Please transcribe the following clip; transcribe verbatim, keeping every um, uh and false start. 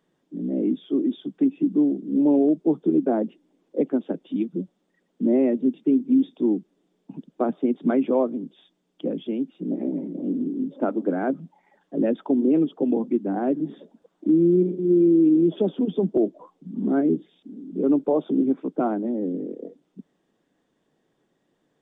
Né? Isso, isso tem sido uma oportunidade. É cansativo, né? A gente tem visto pacientes mais jovens que a gente, né, em estado grave, aliás, com menos comorbidades, e isso assusta um pouco, mas eu não posso me refutar, né?